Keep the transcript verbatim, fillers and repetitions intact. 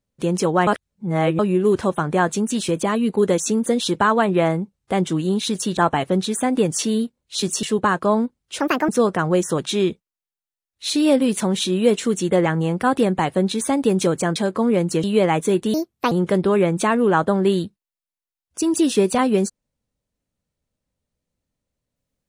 点九万。而鱼路透访调经济学家预估的新增十八万人，但主因是弃照 百分之三点七， 是技术罢工、重返工作岗位所致。失业率从十月触及的两年高点 百分之三点九 降车工人节一月来最低，反映更多人加入劳动力。经济学家原